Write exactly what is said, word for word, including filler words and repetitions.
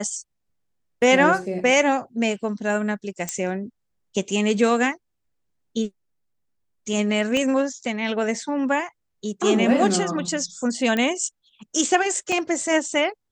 Pero, claro, es que... pero me he comprado una aplicación que tiene yoga y tiene ritmos, tiene algo de zumba y tiene ah, bueno. muchas, muchas funciones. ¿Y sabes qué empecé a hacer?